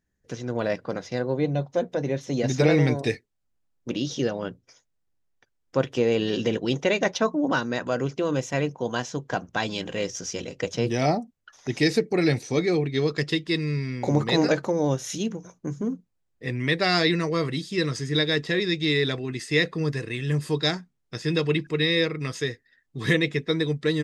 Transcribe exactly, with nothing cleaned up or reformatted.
Está haciendo como la desconocida del gobierno actual para tirarse ya solo Literalmente. brígida, weón. Porque del, del Winter he cachado como más, me- por último me salen como más sus campañas en redes sociales, ¿cachai? ¿Ya? Es que ese es por el enfoque, porque vos cachai que Como en es como, es Meta, como, sí, po, ujú. en Meta hay una web brígida, no sé si la cachai, de que la publicidad es como terrible enfocada, haciendo por ir poner, no sé, weones que están de cumpleaños